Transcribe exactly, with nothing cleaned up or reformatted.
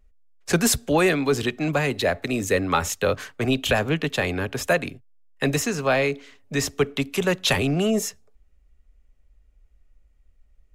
So this poem was written by a Japanese Zen master when he traveled to China to study. And this is why this particular Chinese